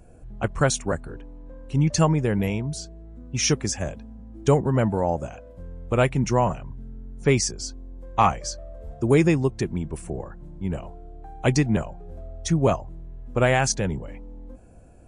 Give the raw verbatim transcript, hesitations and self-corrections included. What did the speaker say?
I pressed record. Can you tell me their names? He shook his head. Don't remember all that. But I can draw them. Faces. Eyes. The way they looked at me before, you know. I did know. Too well. But I asked anyway.